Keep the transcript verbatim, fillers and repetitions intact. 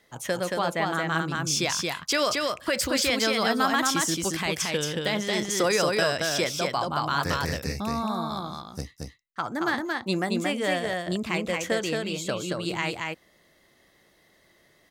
把车都挂在妈妈名下，结果结果会出现就是说，哎，妈妈其实不开车，但是所有的险都保妈妈的。对对对。哦，对对。好，那么那么你们这个明台的车联手 U B I。